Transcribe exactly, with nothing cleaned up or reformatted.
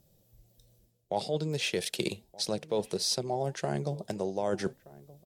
While holding the Shift key, select both the smaller triangle and the larger